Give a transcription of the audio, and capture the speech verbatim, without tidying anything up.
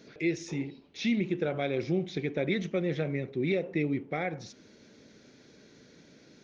esse time que trabalha junto, Secretaria de Planejamento e a T U e Pardes,